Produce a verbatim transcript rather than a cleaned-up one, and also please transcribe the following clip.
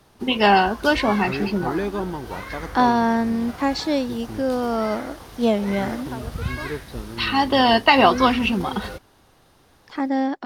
那个歌手还是什么？ 嗯，他是一个演员。他的代表作是什么？他的